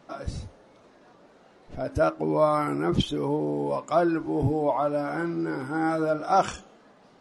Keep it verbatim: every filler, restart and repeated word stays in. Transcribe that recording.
فتقوى نفسه وقلبه على أن هذا الأخ